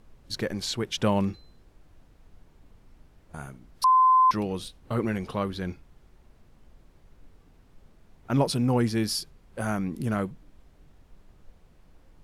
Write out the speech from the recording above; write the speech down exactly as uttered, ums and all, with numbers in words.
is getting switched on. Um, drawers opening and closing. And lots of noises, um, you know,